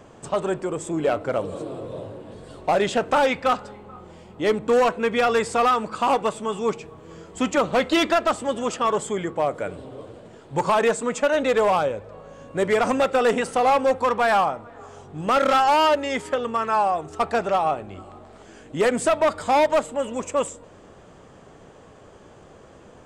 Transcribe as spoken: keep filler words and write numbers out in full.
हजरत रसूल अकरम और यह तय कत यम टोट नबी अलैहिस्सलाम ख्वाबस मज वुच सह हकीकतस मज वुचान रसूल पाकन बुखारियस मज रंडी रिवायत नबी रहमत अलैहिस्सलाम कोर बयान मन रआनी फिल मनाम फकद रआनी यम सब ख्वाबस मज वुचुस